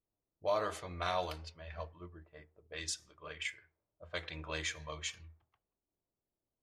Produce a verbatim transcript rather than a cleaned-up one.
Water from moulins may help lubricate the base of the glacier, affecting glacial motion.